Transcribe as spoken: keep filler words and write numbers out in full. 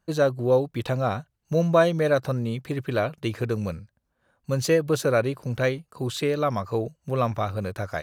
इं रोजा गु आव बिथाङा मुंबाइ मेराथननि फिरफिला दैखोदोंमोन, मोनसे बोसोरारि खुंथाय खौसे लामाखौ मुलाम्फा होनो थाखाय।